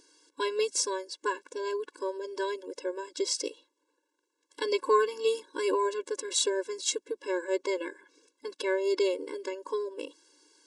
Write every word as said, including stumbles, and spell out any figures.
I made signs back that I would come and dine with Her Majesty, and accordingly I ordered that her servants should prepare her dinner, and carry it in, and then call me.